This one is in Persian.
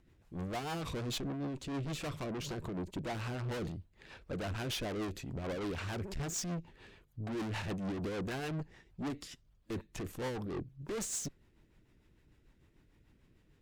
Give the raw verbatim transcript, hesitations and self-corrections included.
و خواهشم اینه که هیچ وقت فراموش نکنید که در هر حالی و در هر شرایطی و برای هر کسی گل هدیه دادن یک اتفاق بس